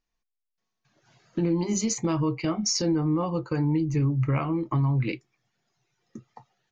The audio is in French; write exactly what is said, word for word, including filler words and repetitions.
Le Misis marocain se nomme Moroccan Meadow Brown en anglais.